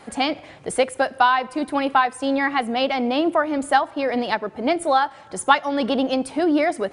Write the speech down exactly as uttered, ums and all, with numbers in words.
Tent, the six foot five, two twenty-five senior has made a name for himself here in the Upper Peninsula, despite only getting in two years with